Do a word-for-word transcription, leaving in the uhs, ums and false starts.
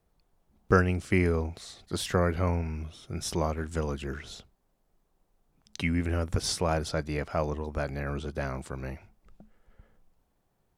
Burning fields, destroyed homes, and slaughtered villagers. Do you even have the slightest idea of how little that narrows it down for me?